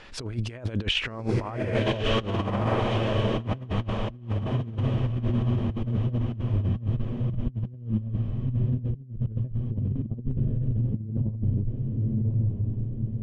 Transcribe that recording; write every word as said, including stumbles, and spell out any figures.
So he gathered a strong body of